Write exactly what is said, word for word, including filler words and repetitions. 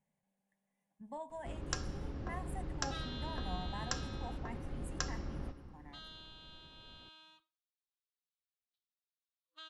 باگو ادیتینگ مغز تخمدان را برای تخمک ریزی تحریک می کند.